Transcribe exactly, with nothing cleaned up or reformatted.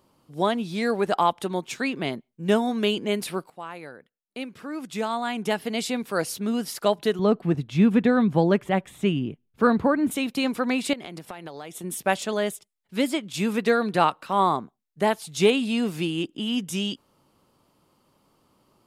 One year with optimal treatment. No maintenance required. Improve jawline definition for a smooth, sculpted look with Juvederm Volux X C. For important safety information and to find a licensed specialist, visit Juvederm dot com. That's J U V E D